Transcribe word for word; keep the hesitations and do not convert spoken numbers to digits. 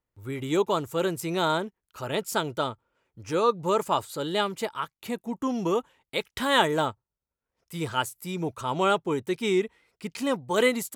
Video कॉन्फरन्सिंगान खरेंच सांगतां, जगभर फाफसल्लें आमचें आख्खें कुटूंब एकठांय हाडलां. तीं हांसतीं मुखामळां पळयतकीर कितलें बरें दिसता.